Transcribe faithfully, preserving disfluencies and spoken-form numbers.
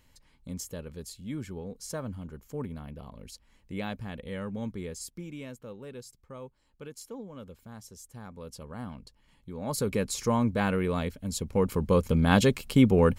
instead of its usual seven hundred forty-nine dollars. The iPad Air won't be as speedy as the latest Pro, but it's still one of the fastest tablets around. You'll also get strong battery life and support for both the Magic Keyboard